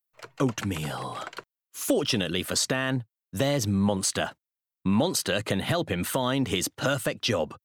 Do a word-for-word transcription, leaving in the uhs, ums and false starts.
Oatmeal. Fortunately for Stan, there's Monster. Monster can help him find his perfect job.